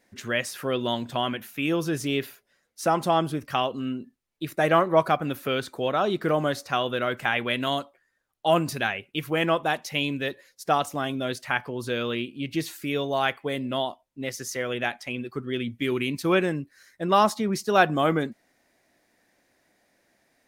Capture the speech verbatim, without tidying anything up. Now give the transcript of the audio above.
dress for a long time. It feels as if sometimes with Carlton, if they don't rock up in the first quarter, you could almost tell that, okay, we're not on today. If we're not that team that starts laying those tackles early, you just feel like we're not necessarily that team that could really build into it. And and last year we still had moments